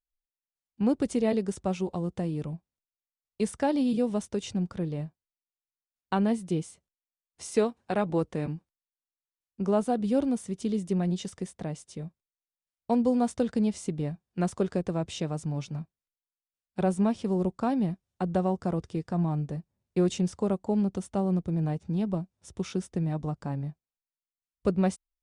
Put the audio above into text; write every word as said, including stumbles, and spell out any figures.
Мы потеряли госпожу Алатаиру. Искали ее в восточном крыле. Она здесь. Все, работаем. Глаза Бьорна светились демонической страстью. Он был настолько не в себе, насколько это вообще возможно. Размахивал руками, отдавал короткие команды, и очень скоро комната стала напоминать небо с пушистыми облаками. Подмастерье